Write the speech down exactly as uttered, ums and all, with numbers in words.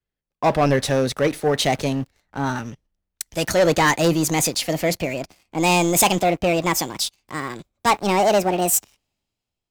up on their toes, great forechecking. Um, they clearly got A V's message for the first period. And then the second, third period, not so much. Um, but, you know, it is what it is.